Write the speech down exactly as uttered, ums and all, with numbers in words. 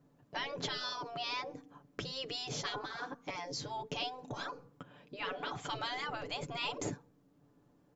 Ban Chao-mian, P V Sharma, and Su Ken Huang. You are not familiar with these names?